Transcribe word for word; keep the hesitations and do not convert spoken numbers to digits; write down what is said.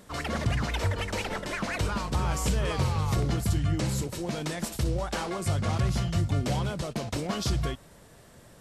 I said, focus to you. So for the next four hours, I got a hear you go on about the boring shit that